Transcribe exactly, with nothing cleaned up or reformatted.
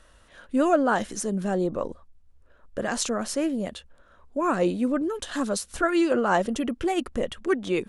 Your life is invaluable. But as to our saving it, why, you would not have us throw you alive into the plague pit, would you?